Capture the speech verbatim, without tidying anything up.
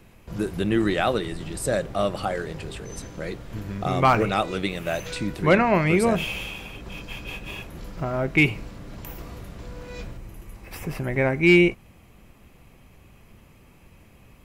the, the new reality, as you just said, of higher interest rates, right? Mm-hmm. um, vale. We're not living in that two, three. Bueno, amigos, aquí. Este se me queda aquí.